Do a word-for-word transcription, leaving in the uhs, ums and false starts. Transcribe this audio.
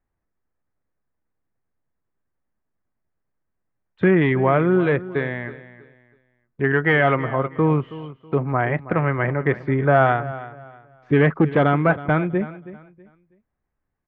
Sí, igual, este, yo creo que a lo mejor tus, tus maestros, me imagino que sí la, sí la escucharán bastante.